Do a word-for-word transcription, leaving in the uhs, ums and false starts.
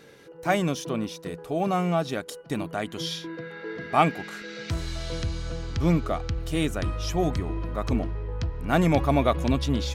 タイの首都にして東南アジアきっての大都市バンコク。文化、経済、商業、学問、何もかもがこの地に集